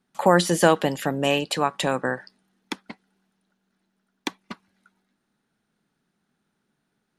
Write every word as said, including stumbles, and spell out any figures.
Course is open from May to October.